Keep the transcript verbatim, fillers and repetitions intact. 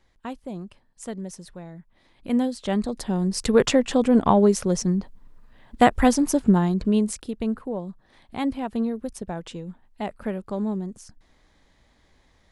"I think," said Missus Ware, in those gentle tones to which her children always listened, "that presence of mind means keeping cool and having your wits about you at critical moments."